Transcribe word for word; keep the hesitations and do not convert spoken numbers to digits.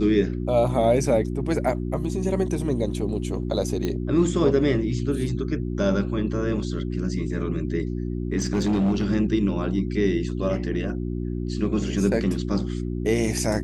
tu vida. Ajá, exacto. Pues a, a mí sinceramente eso me enganchó mucho a la serie. A mí me gustó hoy también, y siento, y siento que da, da cuenta de demostrar que la ciencia realmente es creación de mucha gente y no alguien que hizo toda la teoría, sino construcción de Exacto. pequeños pasos. Exacto.